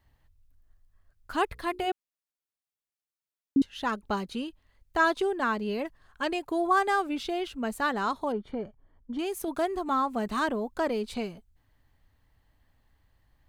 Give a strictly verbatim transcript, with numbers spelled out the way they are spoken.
ખટખટે શાકભાજી, તાજું નારિયેળ અને ગોવાના વિશેષ મસાલા હોય છે, જે સુગંધમાં વધારો કરે છે.